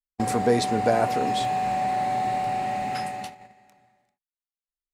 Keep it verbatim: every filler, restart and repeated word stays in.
for basement bathrooms.